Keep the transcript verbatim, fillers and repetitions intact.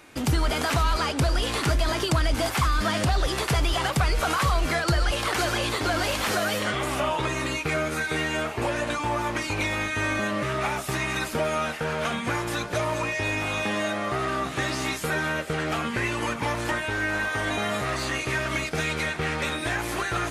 Do it at the bar like really, looking like he want a good time like really. Said he got a friend from my homegirl Lily, Lily, Lily, Lily. So many girls in here, where do I begin? I see this one, I'm about to go in. Then she said, I'm here with my friends. She got me thinking, and that's when I